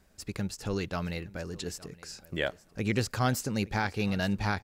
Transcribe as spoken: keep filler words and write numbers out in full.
becomes totally dominated by logistics. Yeah. Like you're just constantly packing and unpacking